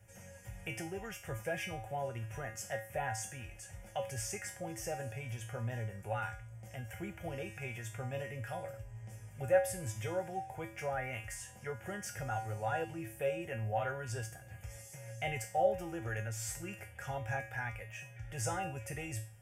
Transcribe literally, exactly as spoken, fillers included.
It delivers professional quality prints at fast speeds, up to six point seven pages per minute in black and three point eight pages per minute in color. With Epson's durable, quick-dry inks, your prints come out reliably fade and water-resistant. And it's all delivered in a sleek, compact package, designed with today's